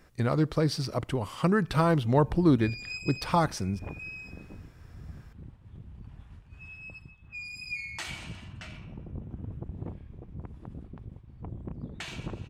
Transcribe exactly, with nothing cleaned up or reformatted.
In other places, up to one hundred times more polluted with toxins.